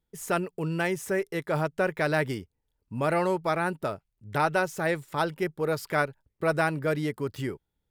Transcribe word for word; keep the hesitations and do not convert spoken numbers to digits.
सन् उन्नाइस सय एकहत्तरका लागि मरणोपरान्त दादासाहेब फाल्के पुरस्कार प्रदान गरिएको थियो।